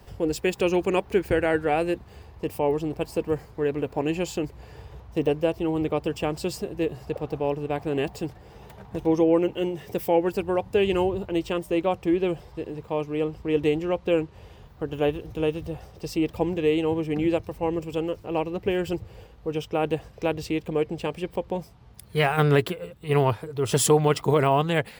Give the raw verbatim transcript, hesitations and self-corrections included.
when the space does open up, to be fair to Ardra, that they'd forwards on the pitch that were, were able to punish us, and they did that. You know, when they got their chances, they, they put the ball to the back of the net, and I suppose Oran and, and the forwards that were up there, you know, any chance they got too, they, they, they caused real real danger up there, and we're delighted delighted to, to see it come today, you know, because we knew that performance was in a lot of the players, and we're just glad to glad to see it come out in Championship football. Yeah, and like, you know, there was just so much going on there.